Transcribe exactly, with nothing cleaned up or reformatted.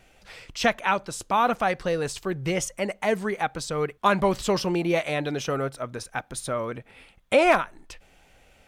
Check out the Spotify playlist for this and every episode on both social media and in the show notes of this episode. And